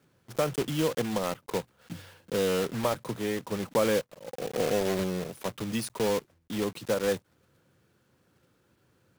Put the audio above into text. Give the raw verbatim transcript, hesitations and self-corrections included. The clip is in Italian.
Intanto io e Marco, eh, Marco che, con il quale ho, ho fatto un disco, io chitarra